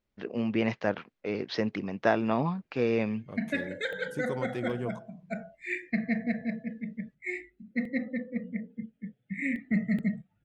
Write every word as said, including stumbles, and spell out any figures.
un bienestar, eh, sentimental, ¿no? Que Okey. Sí, como te digo yo co